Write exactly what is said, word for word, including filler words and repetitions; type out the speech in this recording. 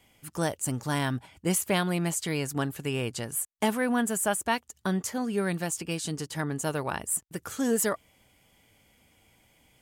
Glitz and Glam, this family mystery is one for the ages. Everyone's a suspect until your investigation determines otherwise. The clues are